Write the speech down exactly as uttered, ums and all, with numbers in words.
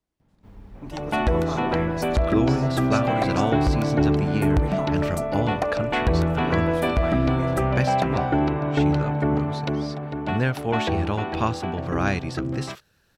Glorious flowers at all seasons of the year and from all countries of the world. Best of all, she loved roses, and therefore she had all possible varieties of this